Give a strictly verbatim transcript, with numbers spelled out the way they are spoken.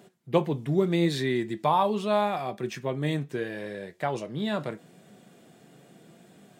dopo due mesi di pausa, principalmente causa mia, perché